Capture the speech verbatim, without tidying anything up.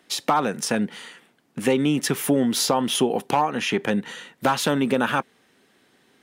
balance, and they need to form some sort of partnership, and that's only going to happen